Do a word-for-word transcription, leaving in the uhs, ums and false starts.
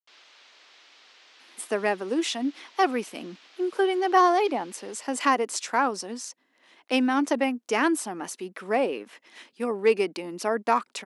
Since the revolution, everything, including the ballet dancers, has had its trousers. A mountebank dancer must be grave. Your rigadoons are doctor.